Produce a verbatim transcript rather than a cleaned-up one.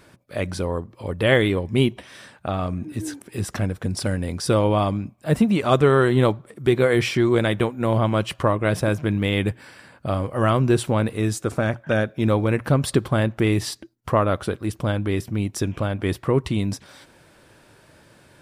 eggs or, or dairy or meat, um, mm-hmm. it's, it's kind of concerning. So um, I think the other, you know, bigger issue, and I don't know how much progress has been made uh, around this one, is the fact that, you know, when it comes to plant-based products, or at least plant-based meats and plant-based proteins,